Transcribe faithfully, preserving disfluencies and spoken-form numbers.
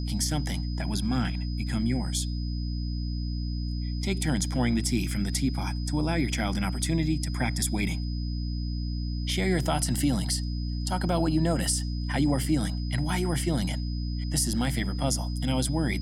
making something that was mine become yours. Take turns pouring the tea from the teapot to allow your child an opportunity to practice waiting. Share your thoughts and feelings. Talk about what you notice, how you are feeling, and why you are feeling it. This is my favorite puzzle, and I was worried